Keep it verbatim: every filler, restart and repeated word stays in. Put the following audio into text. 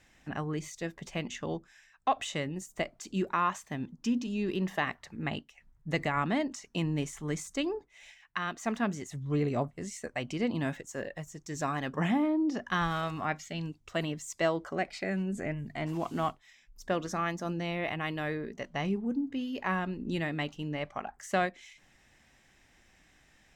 a list of potential options that you ask them, did you in fact make the garment in this listing? Um, sometimes it's really obvious that they didn't, you know, if it's a it's a designer brand. Um, I've seen plenty of Spell collections and, and whatnot, Spell designs on there, and I know that they wouldn't be, um, you know, making their products. So